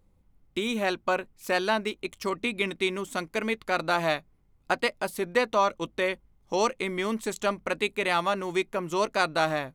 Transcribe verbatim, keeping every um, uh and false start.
T helper ਸੈੱਲਾਂ ਦੀ ਇੱਕ ਛੋਟੀ ਗਿਣਤੀ ਨੂੰ ਸੰਕਰਮਿਤ ਕਰਦਾ ਹੈ ਅਤੇ ਅਸਿੱਧੇ ਤੌਰ ਉੱਤੇ ਹੋਰ ਇਮਿਊਨ ਸਿਸਟਮ ਪ੍ਰਤੀਕਿਰਿਆਵਾਂ ਨੂੰ ਵੀ ਕਮਜ਼ੋਰ ਕਰਦਾ ਹੈ।